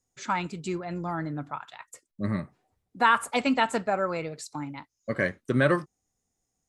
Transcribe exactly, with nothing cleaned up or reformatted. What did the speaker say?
trying to do and learn in the project. Mm-hmm. That's, I think that's a better way to explain it. Okay. The meta